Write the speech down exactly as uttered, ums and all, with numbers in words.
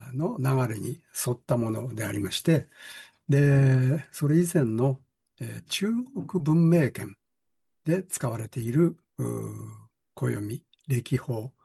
の流れに沿ったものでありまして、で、それ以前の、えー、中国文明圏で使われている暦、暦法